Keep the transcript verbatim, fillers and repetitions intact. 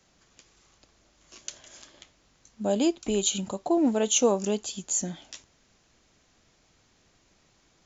болит печень к какому врачу обратиться